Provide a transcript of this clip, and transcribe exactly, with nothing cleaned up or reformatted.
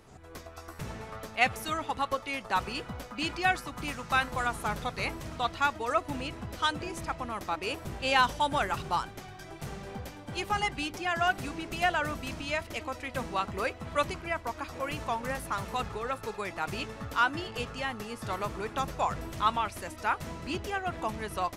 এপছুৰ সভাপতিৰ দাবী B T আৰ চুক্তি ৰূপায়ণ কৰাৰ স্বাৰ্থতে তথা বড়ভূমিত শান্তি স্থাপনৰ বাবে এয়া সময়ৰ আহ্বান। ইফালে বি টি আৰত ইউ পি পি এল আৰু বি পি এফ একত্ৰিত হোৱাক লৈ প্ৰতিক্ৰিয়া প্ৰকাশ কৰি কংগ্ৰেছ সাংসদ গৌৰৱ গগৈৰ দাবী আমি এতিয়া নিজ দলক লৈ তৎপৰ আমাৰ চেষ্টা বি টি আৰত কংগ্ৰেছক